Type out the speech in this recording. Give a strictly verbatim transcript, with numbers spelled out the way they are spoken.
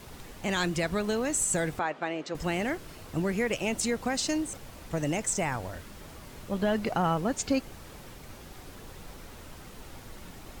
And I'm Deborah Lewis, Certified Financial Planner, and we're here to answer your questions for the next hour. Well, Doug, uh, let's take